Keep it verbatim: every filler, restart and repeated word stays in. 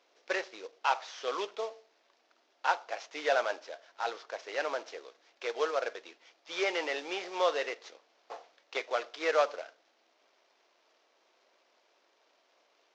precio absoluto a Castilla-La Mancha, a los castellano-manchegos, que vuelvo a repetir, tienen el mismo derecho que cualquier otra